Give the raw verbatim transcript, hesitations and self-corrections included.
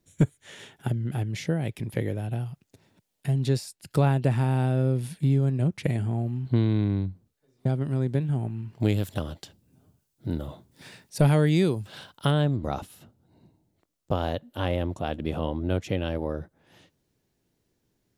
I'm I'm sure I can figure that out. And just glad to have you and Noche home. Hmm. You haven't really been home. We have not. No. So how are you? I'm rough, but I am glad to be home. Noche and I were